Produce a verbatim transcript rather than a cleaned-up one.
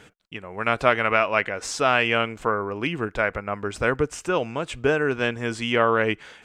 You know, we're not talking about like a Cy Young for a reliever type of numbers there, but still much better than his E R A